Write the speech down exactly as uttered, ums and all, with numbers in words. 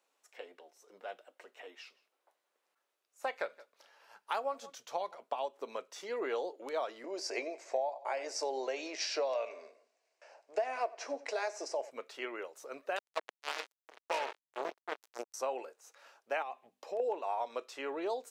cables in that application. Second, I wanted to talk about the material we are using for isolation. There are two classes of materials, and they are solids. There are polar materials